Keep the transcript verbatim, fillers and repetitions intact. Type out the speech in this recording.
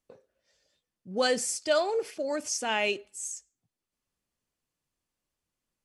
Was Stone Forsythe's